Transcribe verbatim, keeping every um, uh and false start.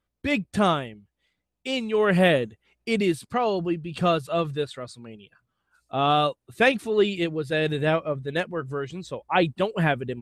big time in your head, it is probably because of this WrestleMania. Uh, thankfully, it was edited out of the network version, so I don't have it in